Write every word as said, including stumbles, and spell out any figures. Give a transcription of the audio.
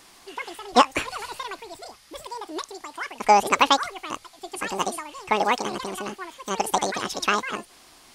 Yep. Of course, it's not perfect, but something that is currently working, and I think it's in a, in a good state that you can actually try it. And